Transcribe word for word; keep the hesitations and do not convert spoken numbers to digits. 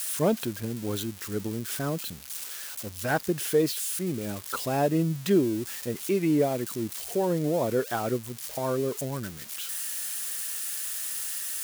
front of him was a dribbling fountain. A vapid-faced female clad in dew and idiotically pouring water out of a parlor ornament.